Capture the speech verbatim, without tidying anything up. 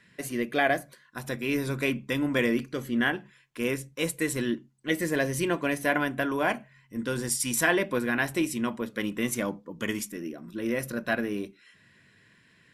y declaras hasta que dices, ok, tengo un veredicto final, que es, este es el, este es el asesino con este arma en tal lugar, entonces si sale, pues ganaste, y si no, pues penitencia o, o perdiste, digamos. La idea es tratar de